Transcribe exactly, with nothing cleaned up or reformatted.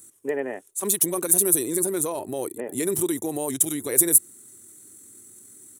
네네네. 삼십 중반까지 사시면서 인생 살면서 뭐 네. 예능 프로도 있고 뭐 유튜브도 있고 에스엔에스